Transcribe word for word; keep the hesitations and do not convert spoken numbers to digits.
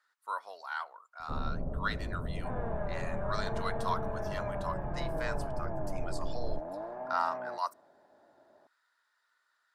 for a whole hour. Uh, great interview, and really enjoyed talking with him. We talked defense, we talked the team as a whole, um, and lots